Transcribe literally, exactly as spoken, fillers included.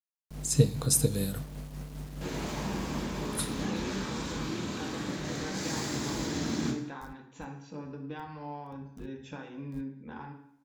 Sì, questo è vero. Verità, nel senso dobbiamo, eh, cioè, in-